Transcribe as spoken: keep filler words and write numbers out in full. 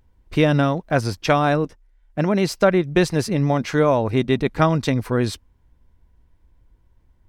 piano as a child, and when he studied business in Montreal, he did accounting for his